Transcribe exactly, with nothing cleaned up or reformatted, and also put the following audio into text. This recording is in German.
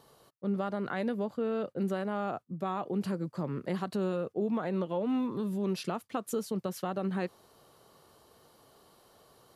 und war dann eine Woche in seiner Bar untergekommen. Er hatte oben einen Raum, wo ein Schlafplatz ist und das war dann halt